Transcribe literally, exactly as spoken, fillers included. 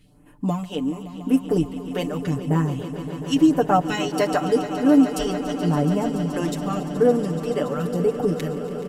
มองเห็นวิกฤตเป็นโอกาสได้ อี พี ต่อๆไปจะเจาะลึกเรื่องจีนอีกหลายแง่มุมโดยเฉพาะเรื่องหนึ่งที่เดี๋ยวเราจะได้คุยกัน